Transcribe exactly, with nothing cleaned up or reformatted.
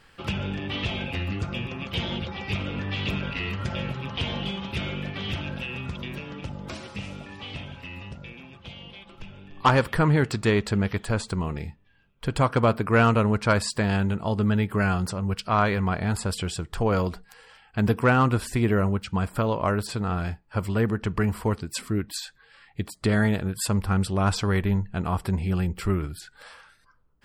I have come here today to make a testimony, to talk about the ground on which I stand and all the many grounds on which I and my ancestors have toiled, and the ground of theater on which my fellow artists and I have labored to bring forth its fruits, its daring and its sometimes lacerating and often healing truths.